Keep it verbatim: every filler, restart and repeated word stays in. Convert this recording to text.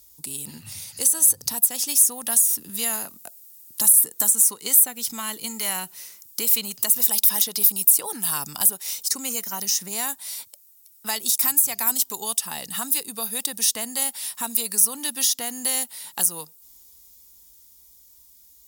gehen. Ist es tatsächlich so, dass wir, dass, dass es so ist, sage ich mal, in der Defini- dass wir vielleicht falsche Definitionen haben? Also ich tue mir hier gerade schwer, weil ich kann es ja gar nicht beurteilen. Haben wir überhöhte Bestände? Haben wir gesunde Bestände? Also